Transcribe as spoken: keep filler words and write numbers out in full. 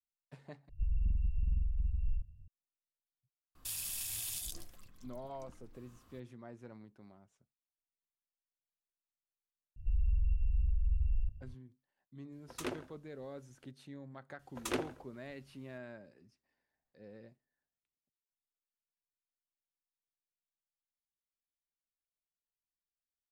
Nossa, Três Espiãs Demais era muito massa. As me- meninas superpoderosas que tinham macaco louco, né? Tinha. É,